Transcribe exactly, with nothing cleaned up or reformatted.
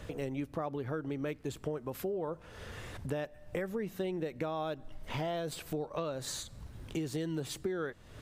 And you've probably heard me make this point before, that everything that God has for us is in the Spirit.